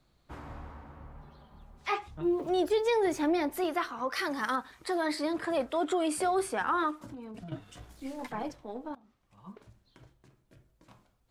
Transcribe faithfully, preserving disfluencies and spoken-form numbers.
哎，你你去镜子前面自己再好好看看啊！这段时间可得多注意休息啊！哎呀，别给我白头发了啊！